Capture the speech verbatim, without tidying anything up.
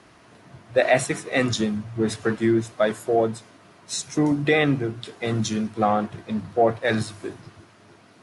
The Essex engine was produced by Ford's Struandale engine plant in Port Elizabeth.